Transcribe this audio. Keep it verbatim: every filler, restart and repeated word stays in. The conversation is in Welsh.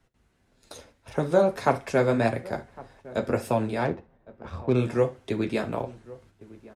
Rhyfel Cartref America, Y Brythoniaid, a Chwyldro Diwydiannol.